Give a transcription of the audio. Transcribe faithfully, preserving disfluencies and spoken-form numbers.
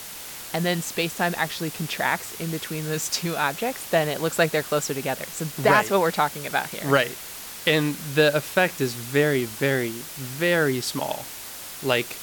and then space-time actually contracts in between those two objects, then it looks like they're closer together. So that's right. what we're talking about here. Right. And the effect is very, very, very small. Like,